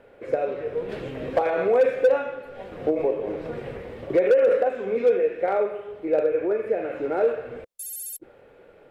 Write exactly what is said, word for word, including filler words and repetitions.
Para muestra, un botón. Guerrero está sumido en el caos y la vergüenza nacional